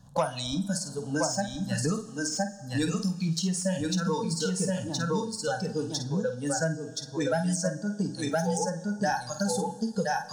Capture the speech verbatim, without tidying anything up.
quản lý và sử dụng ngân sách nhà nước, ngân sách nhà những nước, thông tin chia sẻ, những trao đổi giữa chia sẻ, trao đổi giữa kiểm thường trực hội đồng nhân dân, ủy ban nhân dân các tỉnh, ủy ban nhân dân các tỉnh đã có tác dụng tích cực.